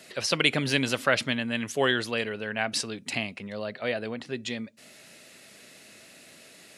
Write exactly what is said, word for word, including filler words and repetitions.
If somebody comes in as a freshman and then four years later, they're an absolute tank and you're like, oh yeah, they went to the gym